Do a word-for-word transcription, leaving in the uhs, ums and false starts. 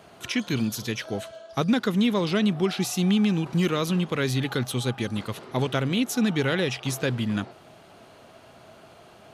в четырнадцать очков. Однако в ней волжане больше семи минут ни разу не поразили кольцо соперников. А вот армейцы набирали очки стабильно.